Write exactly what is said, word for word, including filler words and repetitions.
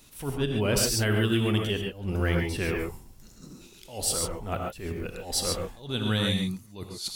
Forbidden West, and I really want to get Elden Ring too. Also, not two, but also. Elden Ring looks